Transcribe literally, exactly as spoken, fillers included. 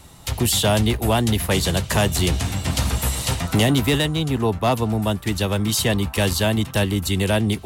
Kosa ho an'ny fahaizana kajy. Ny any ivelany ny lobava momba ny toejava misy any Gaza ny tale general ny